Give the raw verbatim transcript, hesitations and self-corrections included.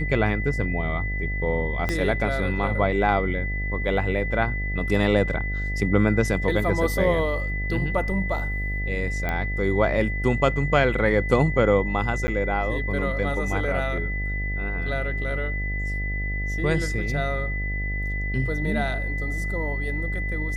que la gente se mueva, tipo hacer sí, la canción claro, más claro. bailable, porque las letras no tienen letra, simplemente se enfoca el en que se peguen. El famoso tumpa tumpa. Exacto, igual el tumpa tumpa del reggaetón, pero más acelerado, sí, con un tempo más, más rápido. Ajá. Claro, claro. Sí, pues lo he sí. escuchado. Pues mira, entonces como viendo que te gusta